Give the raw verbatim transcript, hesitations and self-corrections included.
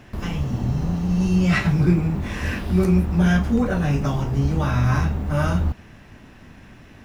ไอ้เนี่ยมึงมึงมาพูดอะไรตอนนี้วะฮะ